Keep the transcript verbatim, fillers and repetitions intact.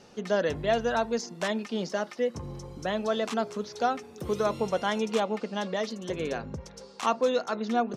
की दर है। ब्याज दर आपके बैंक के हिसाब से बैंक वाले अपना खुद का खुद आपको बताएंगे कि आपको कितना ब्याज लगेगा। आपको अब इसमें आप